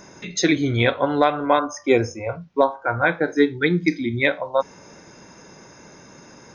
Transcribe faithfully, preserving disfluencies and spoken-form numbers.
чӗлхине ӑнланманскерсем лавккана кӗрсен мӗн кирлине ӑнланман.